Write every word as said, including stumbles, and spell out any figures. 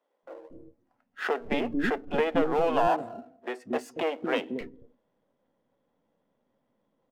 should be, should play the role of this escape brake.